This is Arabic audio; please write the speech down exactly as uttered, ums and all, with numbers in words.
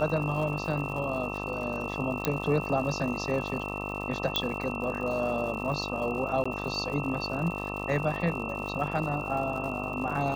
بدل ما هو مثلا هو في في منطقته يطلع مثلا يسافر يفتح شركات بره مصر او او في الصعيد مثلا، هيبقى حلو يعني. بصراحة انا آه، مع